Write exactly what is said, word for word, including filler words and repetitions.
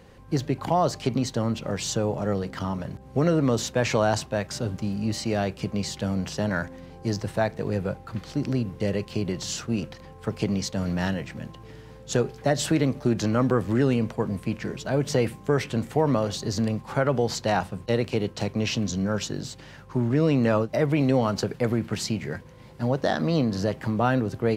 is because kidney stones are so utterly common. One of the most special aspects of the U C I Kidney Stone Center is the fact that we have a completely dedicated suite for kidney stone management. So that suite includes a number of really important features. I would say first and foremost is an incredible staff of dedicated technicians and nurses who really know every nuance of every procedure. And what that means is that combined with great